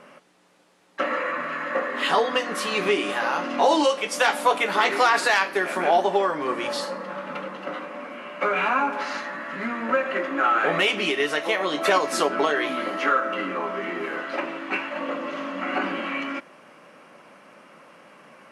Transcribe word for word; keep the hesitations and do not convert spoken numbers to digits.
Hellman T V, huh? Oh, look, it's that fucking high-class actor from all the horror movies. Perhaps you recognize... Well, maybe it is. I can't really tell. It's so blurry. Jerky over here.